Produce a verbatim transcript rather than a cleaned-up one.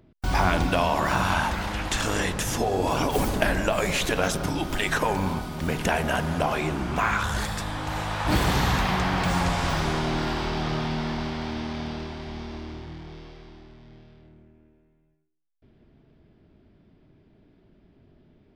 Pandora, tritt vor und erleuchte das Publikum mit deiner neuen Macht.